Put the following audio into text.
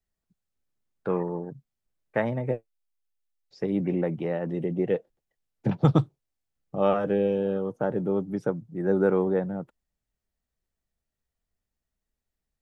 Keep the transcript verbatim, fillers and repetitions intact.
तो कहीं ना कहीं सही दिल लग गया है धीरे धीरे। और वो सारे दोस्त भी सब इधर उधर हो गए ना।